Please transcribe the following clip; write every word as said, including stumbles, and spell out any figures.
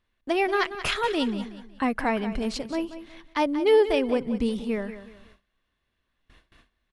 "They are not coming!" I cried impatiently. "I knew they wouldn't be here."